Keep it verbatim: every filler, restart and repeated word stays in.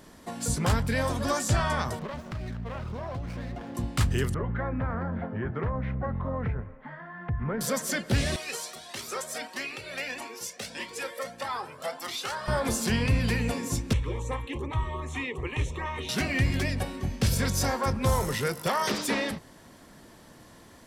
смотрел в глаза и вдруг она, и дрожь по коже. Мы зацепились, зацепились, и где-то там по душам слились. Глаза в гипнозе близко жили, сердца в одном же такте.